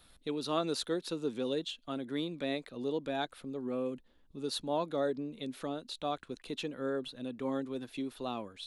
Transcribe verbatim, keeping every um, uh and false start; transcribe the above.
It was on the skirts of the village, on a green bank a little back from the road, with a small garden in front stocked with kitchen herbs and adorned with a few flowers.